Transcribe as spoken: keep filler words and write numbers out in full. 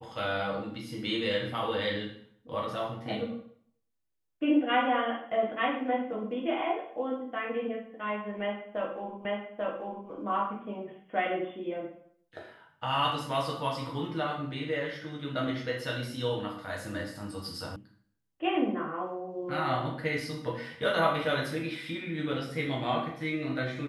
Auch, äh, und 'n bisschen B W L, V W L. War das auch 'n Also, Thema? ging drei Jahr äh, drei Semester um B W L und dann ging es drei Semester um Semester um Marketing Strategy. Ah, das war so quasi Grundlagen-B W L-Studium, dann mit Spezialisierung nach drei Semestern sozusagen? Genau. Ah, okay, super. Ja, da habe ich ja jetzt wirklich viel über das Thema Marketing und dein Stu